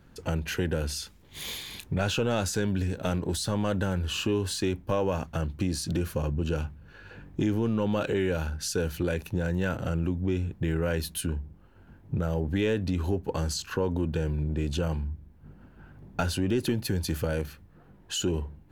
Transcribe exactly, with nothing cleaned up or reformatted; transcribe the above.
and traders. National Assembly and Osama Dan show say power and peace dey for Abuja. Even normal area sef like Nyanya and Lugbe dey rise too. Now where the hope and struggle them dey jam. As we dey twenty twenty-five, so